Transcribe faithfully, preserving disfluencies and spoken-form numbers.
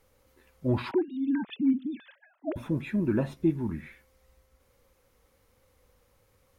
On choisit l'infinitif en fonction de l'aspect voulu.